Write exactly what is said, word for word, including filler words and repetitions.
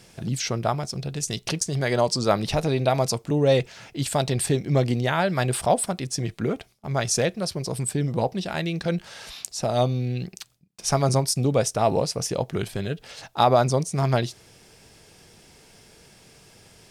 Er lief schon damals unter Disney. Ich krieg's nicht mehr genau zusammen. Ich hatte den damals auf Blu-ray. Ich fand den Film immer genial. Meine Frau fand ihn ziemlich blöd. Haben wir eigentlich selten, dass wir uns auf den Film überhaupt nicht einigen können. Das, ähm, das haben wir ansonsten nur bei Star Wars, was sie auch blöd findet. Aber ansonsten haben wir nicht